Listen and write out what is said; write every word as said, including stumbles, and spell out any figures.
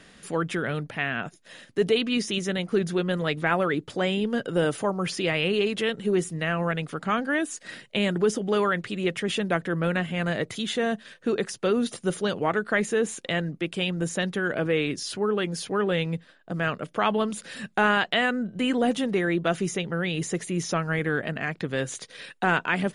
Forge your own path. The debut season includes women like Valerie Plame, the former C I A agent who is now running for Congress, and whistleblower and pediatrician Doctor Mona Hanna-Attisha, who exposed the Flint water crisis and became the center of a swirling, swirling amount of problems, uh, and the legendary Buffy Sainte-Marie, sixties songwriter and activist. Uh, I have